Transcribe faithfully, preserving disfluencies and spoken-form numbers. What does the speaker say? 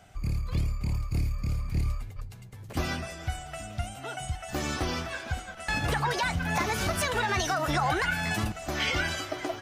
어, 야, 나는 스포츠용으로만 이거 이거 없나?